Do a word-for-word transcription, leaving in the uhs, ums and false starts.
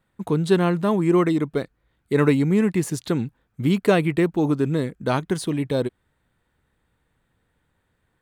கொஞ்ச நாள் தான் உயிரோட இருப்பேன். என்னோட இம்யூனிட்டி சிஸ்டம் வீக் ஆகிட்டே போகுதுன்னு டாக்டர் சொல்லிட்டாரு.